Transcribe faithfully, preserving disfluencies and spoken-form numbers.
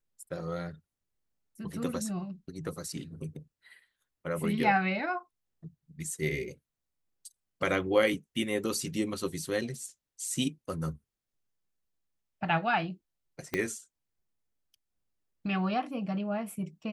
Estaba un Tu poquito fácil, turno. un poquito fácil. Ahora voy Sí, yo. ya veo. Dice, ¿Paraguay tiene dos idiomas oficiales? ¿Sí o no? Paraguay. Así es. Me voy a arriesgar y voy a decir que